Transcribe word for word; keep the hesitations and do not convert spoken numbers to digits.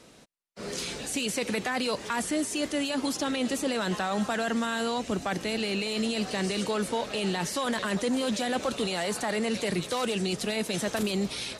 Sí, secretario, hace siete días justamente se levantaba un paro armado por parte del E L N y el Clan del Golfo en la zona. ¿Han tenido ya la oportunidad de estar en el territorio? El ministro de Defensa también